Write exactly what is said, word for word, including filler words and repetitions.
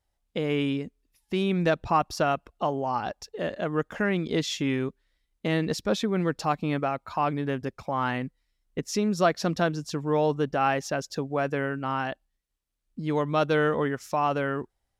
a theme that pops up a lot, a, a recurring issue, and especially when we're talking about cognitive decline, it seems like sometimes it's a roll of the dice as to whether or not your mother or your father